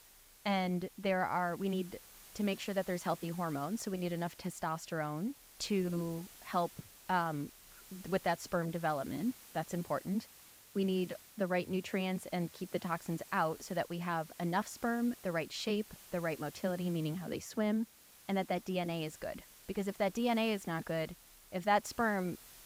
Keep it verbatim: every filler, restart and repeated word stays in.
And there are, we need to make sure that there's healthy hormones. So we need enough testosterone to help um, with that sperm development. That's important. We need the right nutrients and keep the toxins out so that we have enough sperm, the right shape, the right motility, meaning how they swim, and that that D N A is good. Because if that D N A is not good, if that sperm